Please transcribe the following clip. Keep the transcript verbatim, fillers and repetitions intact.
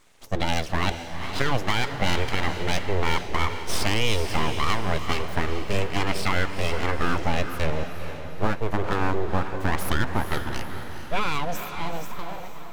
The guy is right. How's that then kind of making that, that change of everything from being in a shop, being in a hallway to working from home, working for a separate company? Yeah, it was, it was